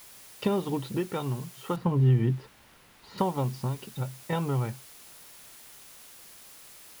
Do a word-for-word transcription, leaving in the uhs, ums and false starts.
quinze route d'Épernon, soixante-dix-huit, cent vingt-cinq à Hermeret